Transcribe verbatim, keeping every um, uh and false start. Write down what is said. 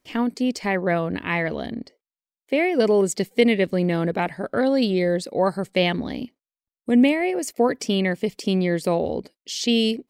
County Tyrone, Ireland. Very little is definitively known about her early years or her family. When Mary was fourteen or fifteen years old, she,